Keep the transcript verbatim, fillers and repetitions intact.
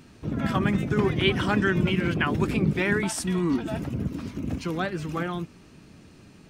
Coming through eight hundred meters now, looking very smooth. Gillette is right on.